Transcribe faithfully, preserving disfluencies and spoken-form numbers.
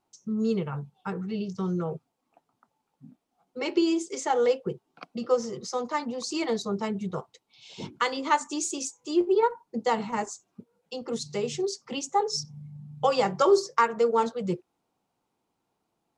mineral. I really don't know. Maybe it's, it's a liquid, because sometimes you see it and sometimes you don't. And it has this stevia that has incrustations, crystals. Oh yeah, those are the ones with the